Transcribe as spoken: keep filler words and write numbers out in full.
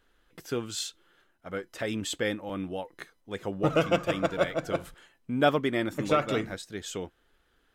directives about time spent on work, like a working time directive. Never been anything exactly. like that in history, so...